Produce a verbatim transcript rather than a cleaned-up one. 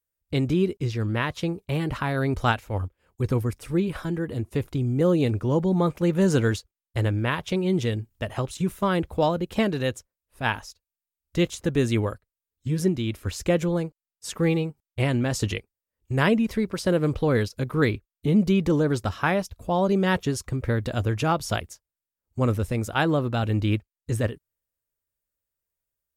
Indeed is your matching and hiring platform with over three hundred fifty million global monthly visitors and a matching engine that helps you find quality candidates fast. Ditch the busy work. Use Indeed for scheduling, screening, and messaging. ninety-three percent of employers agree Indeed delivers the highest quality matches compared to other job sites. One of the things I love about Indeed is that it